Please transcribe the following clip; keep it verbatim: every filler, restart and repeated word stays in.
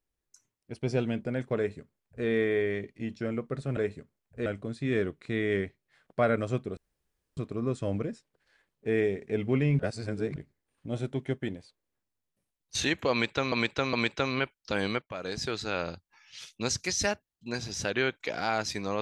especialmente en el colegio. Eh, y yo en lo personal eh, considero que para nosotros, nosotros los hombres, eh, el bullying hace sensible. No sé tú qué opines. Sí, pues a mí, tam- a mí, tam- a mí tam- me- también me parece, o sea, no es que sea necesario de que, ah, si no lo